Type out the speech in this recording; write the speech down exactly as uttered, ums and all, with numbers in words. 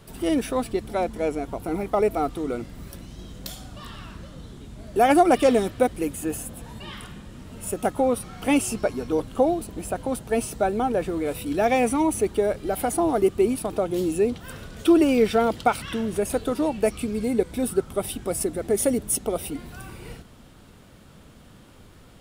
Il y a une chose qui est très, très importante. J'en ai parlé tantôt, là. La raison pour laquelle un peuple existe, c'est à cause principale, il y a d'autres causes, mais c'est à cause principalement de la géographie. La raison, c'est que la façon dont les pays sont organisés, tous les gens partout, ils essaient toujours d'accumuler le plus de profits possible. J'appelle ça les petits profits.